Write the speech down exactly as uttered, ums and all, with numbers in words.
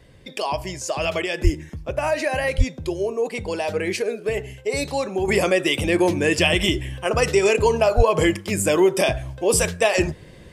काफी ज्यादा बढ़िया थी। बताया जा रहा है कि दोनों की कोलैबोरेशन में एक और मूवी हमें देखने को मिल जाएगी। एंड भाई देवरकोंडा को अब हिट की जरूरत है। हो सकता है